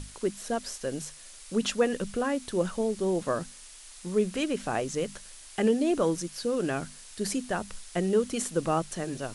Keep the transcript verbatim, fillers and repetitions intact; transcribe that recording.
liquid substance which, when applied to a holdover, revivifies it and enables its owner to sit up and notice the bartender.